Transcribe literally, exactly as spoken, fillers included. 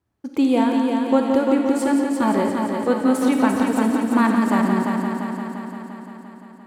स्तुतिया पद्म विभूषण आरो पद्मश्री बान्थाजों मान होजादों।